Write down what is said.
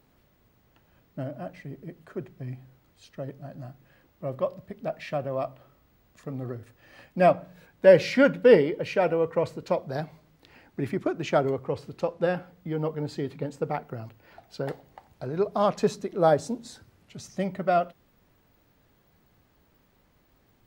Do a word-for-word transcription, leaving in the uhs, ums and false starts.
No, actually it could be straight like that, but I've got to pick that shadow up from the roof. Now, there should be a shadow across the top there, but if you put the shadow across the top there, you're not going to see it against the background. So a little artistic license, just think about